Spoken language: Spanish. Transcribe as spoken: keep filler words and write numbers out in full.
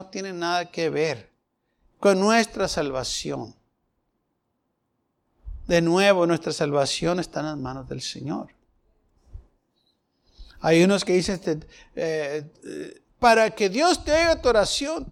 no tiene nada que ver con nuestra salvación. De nuevo, nuestra salvación está en las manos del Señor. Hay unos que dicen, eh, para que Dios te oiga tu oración,